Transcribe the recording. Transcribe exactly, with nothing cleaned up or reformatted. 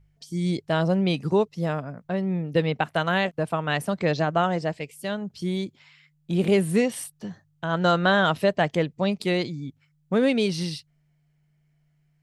Puis dans un de mes groupes, il y a un, un de mes partenaires de formation que j'adore et j'affectionne, puis il résiste en nommant, en fait, à quel point que il... Oui, oui, mais je...